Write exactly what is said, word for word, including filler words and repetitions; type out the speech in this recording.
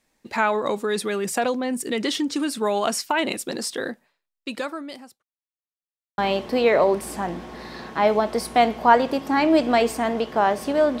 power over Israeli settlements in addition to his role as finance minister. The government has... My two-year-old son. I want to spend quality time with my son because he will